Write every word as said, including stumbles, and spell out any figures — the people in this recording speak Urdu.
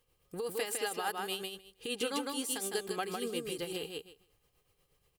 وہ فیصل آباد میں ہجڑوں کی سنگت مرضی میں بھی رہے۔